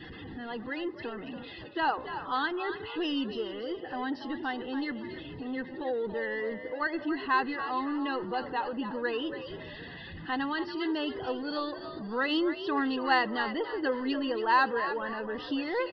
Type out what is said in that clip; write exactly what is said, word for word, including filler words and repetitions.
I like brainstorming. So, on your pages, I want you to find in your in your folders, or if you have your own notebook, that would be great. And I want you to make a little brainstorming web. Now, this is a really elaborate one over here.